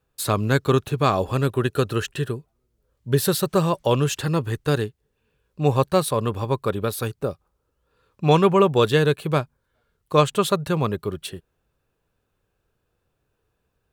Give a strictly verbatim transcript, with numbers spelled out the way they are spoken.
ସାମ୍ନା କରୁଥିବା ଆହ୍ୱାନଗୁଡ଼ିକ ଦୃଷ୍ଟିରୁ, ବିଶେଷତଃ ଅନୁଷ୍ଠାନ ଭିତରେ, ମୁଁ ହତାଶ ଅନୁଭବ କରିବା ସହିତ ମନୋବଳ ବଜାୟ ରଖିବା କଷ୍ଟସାଧ୍ୟ ମନେକରୁଛି।